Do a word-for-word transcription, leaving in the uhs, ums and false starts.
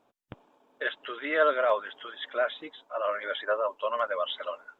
Estudia el grau d'Estudis Clàssics a la Universitat Autònoma de Barcelona.